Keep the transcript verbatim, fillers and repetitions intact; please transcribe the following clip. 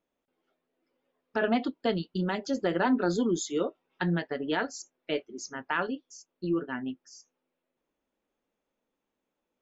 Permet obtenir imatges de gran resolució en materials petris metàl·lics i orgànics.